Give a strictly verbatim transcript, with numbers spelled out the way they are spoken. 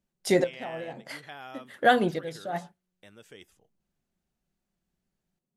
觉得漂亮，and you have 让你觉得 traitors 帅。and the faithful.